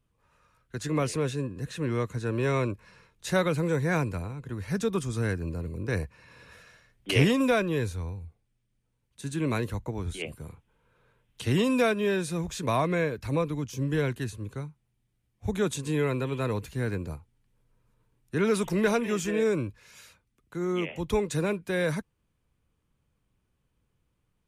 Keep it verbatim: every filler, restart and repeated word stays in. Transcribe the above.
지금 말씀하신 핵심을 요약하자면 최악을 상정해야 한다. 그리고 해저도 조사해야 된다는 건데 예. 개인 단위에서 지진을 많이 겪어보셨습니까? 예. 개인 단위에서 혹시 마음에 담아두고 준비해야 할 게 있습니까? 혹여 지진이 일어난다면 나는 어떻게 해야 된다. 예를 들어서 국내 한 교수는 그 예. 보통 재난 때 학